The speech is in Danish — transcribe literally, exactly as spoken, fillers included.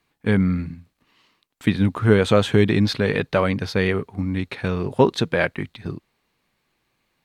Øhm, fordi nu hører jeg så også høre i det indslag, at der var en, der sagde, at hun ikke havde råd til bæredygtighed.